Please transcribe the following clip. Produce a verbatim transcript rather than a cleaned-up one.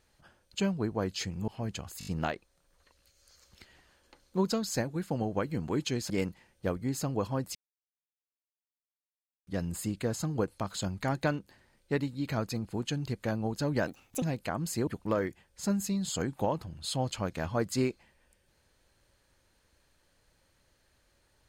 將會為全澳開咗先例。澳洲社會服務委員會最實現，由於生活開支人士嘅生活百上加斤，一啲依靠政府津貼嘅澳洲人正係減少肉類、新鮮水果同蔬菜嘅開支。